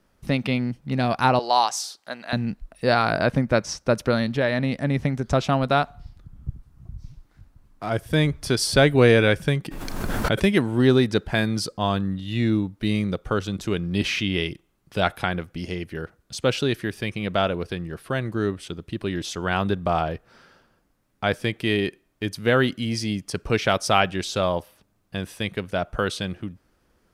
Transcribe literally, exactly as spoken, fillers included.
thinking, you know, at a loss. And, and yeah, I think that's, that's brilliant. Jay, any, anything to touch on with that? I think to segue it, I think, I think it really depends on you being the person to initiate that kind of behavior, especially if you're thinking about it within your friend groups or the people you're surrounded by. I think it, it's very easy to push outside yourself and think of that person who